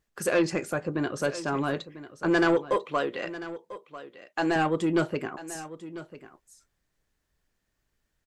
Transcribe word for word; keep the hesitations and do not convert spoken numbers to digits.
because it only takes like a minute or so to download, and then I will upload it, and then I will upload it, and then I will do nothing else, and then I will do nothing else.